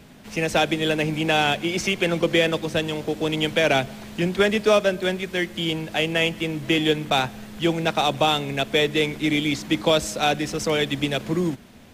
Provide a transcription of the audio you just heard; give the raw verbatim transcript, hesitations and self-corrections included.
Sinasabi nila na hindi na iisipin ng gobyerno kung saan yung kukunin yung pera. Yung twenty twelve and twenty thirteen ay nineteen billion pa yung nakaabang na pwedeng i-release because uh, this has already been approved.